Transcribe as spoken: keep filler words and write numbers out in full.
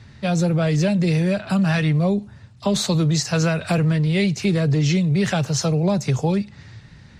ئازەربایجان دەیەوێ ئەم هەریمە و ئەو سەد و بیست هەزار ئەرمەنیەی تێدا دەژین بیخاتە سەر وڵاتی خۆی